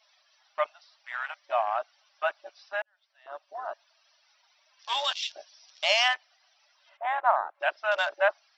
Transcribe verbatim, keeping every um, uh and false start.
from the Spirit of God, but considers them what? Foolishness. And cannot. That's, a, that's